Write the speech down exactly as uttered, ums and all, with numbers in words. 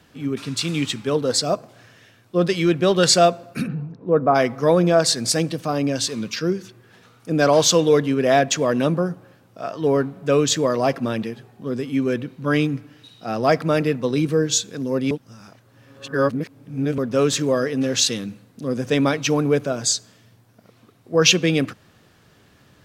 you would continue to build us up. Lord, that you would build us up, Lord, by growing us and sanctifying us in the truth. And that also, Lord, you would add to our number, uh, Lord, those who are like-minded. Lord, that you would bring uh, like-minded believers, and Lord, you, uh, Lord, those who are in their sin. Lord, that they might join with us, worshiping and